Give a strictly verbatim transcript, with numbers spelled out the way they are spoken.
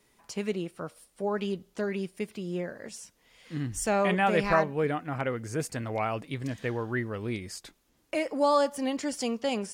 activity for forty, thirty, fifty years. Mm. So and now they, they had, probably don't know how to exist in the wild, even if they were re-released. It, well, it's an interesting thing.